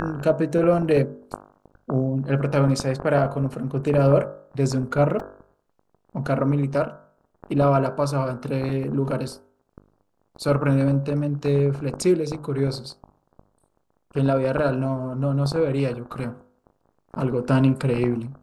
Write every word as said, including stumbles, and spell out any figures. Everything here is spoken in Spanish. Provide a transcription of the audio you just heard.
un capítulo donde un- el protagonista disparaba con un francotirador desde un carro, un carro militar, y la bala pasaba entre lugares sorprendentemente flexibles y curiosos, que en la vida real no, no, no se vería, yo creo. Algo tan increíble.